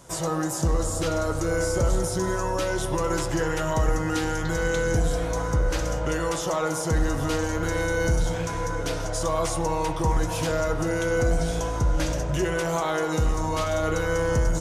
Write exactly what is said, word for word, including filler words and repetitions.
Turn me to a savage. seventeen and rich, but it's getting hard to manage. They gon' try to take advantage, so I smoke on the cabbage, getting higher than Aladdin.